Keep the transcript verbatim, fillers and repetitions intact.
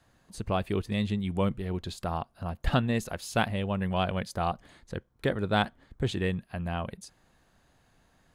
supply fuel to the engine, you won't be able to start. And I've done this. I've sat here wondering why it won't start. So get rid of that, push it in, and now it's